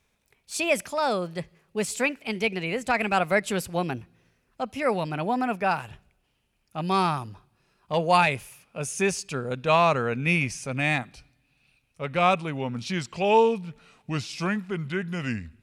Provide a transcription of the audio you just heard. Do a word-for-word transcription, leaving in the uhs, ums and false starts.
She is clothed with strength and dignity. This is talking about a virtuous woman, a pure woman, a woman of God, a mom, a wife, a sister, a daughter, a niece, an aunt, a godly woman. She is clothed with strength and dignity.